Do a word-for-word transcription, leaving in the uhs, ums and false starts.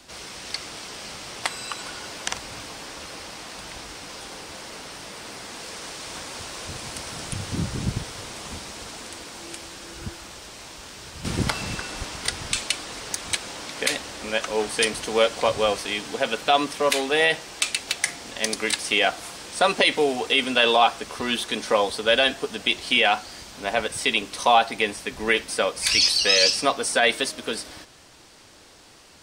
Okay, and that all seems to work quite well. So you have a thumb throttle there and grips here. Some people even they like the cruise control, so they don't put the bit here and they have it sitting tight against the grip so it sticks there. It's not the safest because